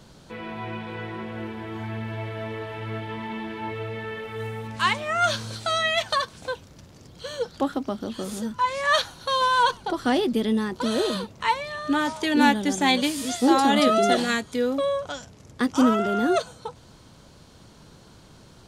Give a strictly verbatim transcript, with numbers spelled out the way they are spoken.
Paka paka paka. Ayah. Paka ya dia nato eh. Ayah. Nato nato saile. Sorry, nato. Ati nunggu na.